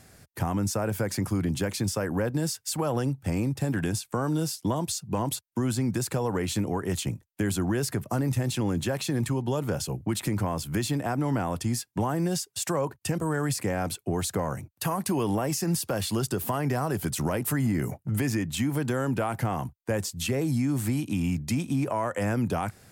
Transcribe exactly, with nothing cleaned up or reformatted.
Common side effects include injection site redness, swelling, pain, tenderness, firmness, lumps, bumps, bruising, discoloration, or itching. There's a risk of unintentional injection into a blood vessel, which can cause vision abnormalities, blindness, stroke, temporary scabs, or scarring. Talk to a licensed specialist to find out if it's right for you. Visit Juvederm dot com. That's J U V E D E R M dot com.